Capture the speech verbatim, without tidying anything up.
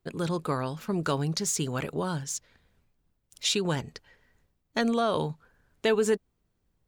little girl from going to see what it was. She went, and lo, there was a